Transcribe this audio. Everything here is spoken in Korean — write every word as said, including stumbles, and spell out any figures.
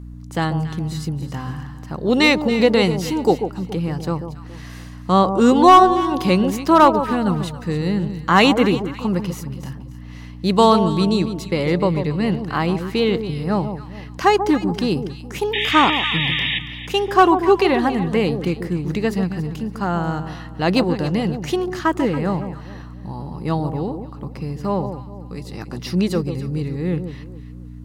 짱 김수지입니다. 자, 오늘 공개된 신곡 함께 해야죠. 어, 음원 갱스터라고 표현하고 싶은 아이들이 컴백했습니다. 이번 미니 육 집의 앨범 이름은 I Feel이에요. 타이틀곡이 퀸카입니다. 퀸카로 표기를 하는데 이게 그 우리가 생각하는 퀸카라기보다는 퀸카드예요. 어, 영어로 그렇게 해서 이제 약간 중의적인 의미를